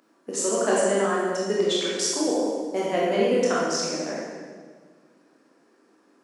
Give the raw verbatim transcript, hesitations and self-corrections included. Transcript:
This little cousin and I went to the district school and had many good times together.